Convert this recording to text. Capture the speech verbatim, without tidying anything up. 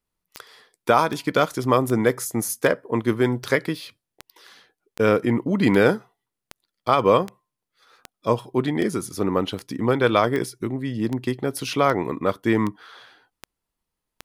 Da hatte ich gedacht, jetzt machen sie den nächsten Step und gewinnen dreckig äh, in Udine. Aber auch Udinese ist so eine Mannschaft, die immer in der Lage ist, irgendwie jeden Gegner zu schlagen. Und nachdem